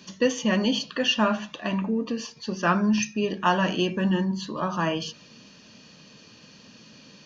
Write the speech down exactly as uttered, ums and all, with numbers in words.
bisher nicht geschafft, ein gutes Zusammenspiel aller Ebenen zu erreichen.